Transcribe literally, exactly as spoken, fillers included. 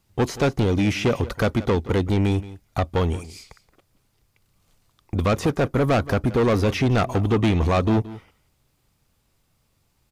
podstatne líšia od kapitol pred nimi a po nich. dvadsiata prvá kapitola začína obdobím hladu,